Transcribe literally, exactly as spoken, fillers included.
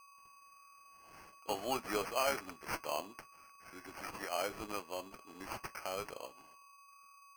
Obwohl sie aus Eisen bestand, fühlte sich die eiserne Wand nicht kalt an.